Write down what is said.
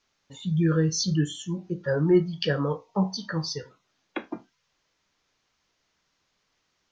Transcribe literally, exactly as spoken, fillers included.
Figuré ci-dessous est un médicament anticancéreux.